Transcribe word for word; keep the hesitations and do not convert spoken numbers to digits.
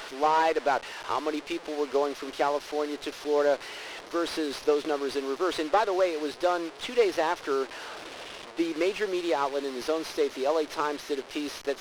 lied about how many people were going from California to Florida versus those numbers in reverse. And by the way, it was done two days after the major media outlet in his own state, the L A Times, did a piece that